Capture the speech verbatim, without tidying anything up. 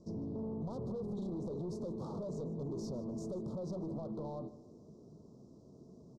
My prayer for you is that you stay present in this sermon. Stay present with what God